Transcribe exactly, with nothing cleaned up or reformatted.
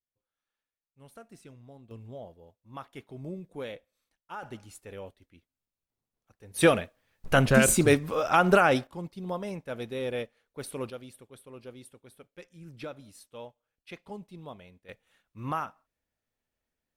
nonostante sia un mondo nuovo, ma che comunque ha degli stereotipi. Attenzione, tantissime, certo. Andrai continuamente a vedere questo l'ho già visto, questo l'ho già visto, questo il già visto c'è continuamente, ma